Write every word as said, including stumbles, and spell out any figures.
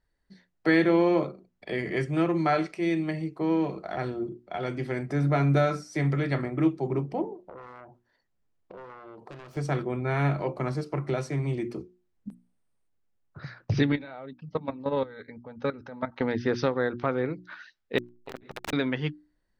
pero eh, es normal que en México al- a las diferentes bandas siempre le llamen grupo, grupo. ¿O, o conoces alguna, o conoces por qué la similitud? Sí, mira, ahorita tomando en cuenta el tema que me decías sobre el padel de México.